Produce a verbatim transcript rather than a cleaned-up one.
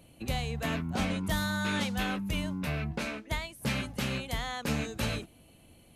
Gave up only time I feel.